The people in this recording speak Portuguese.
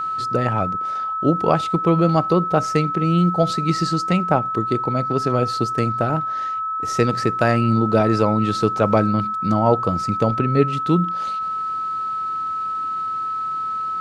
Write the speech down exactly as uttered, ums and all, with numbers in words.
isso dá errado. O, eu acho que o problema todo tá sempre em conseguir se sustentar, porque como é que você vai se sustentar sendo que você está em lugares onde o seu trabalho não, não alcança? Então, primeiro de tudo,